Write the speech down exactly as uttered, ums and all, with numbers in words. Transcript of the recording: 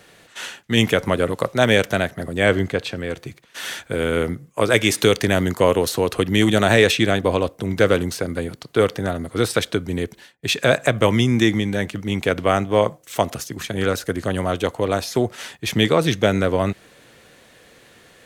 Minket, magyarokat nem értenek, meg a nyelvünket sem értik. Az egész történelmünk arról szólt, hogy mi ugyan a helyes irányba haladtunk, de velünk szemben jött a történelem, meg az összes többi nép, és ebbe a mindig mindenki minket bántva fantasztikusan illeszkedik a nyomásgyakorlás szó, és még az is benne van,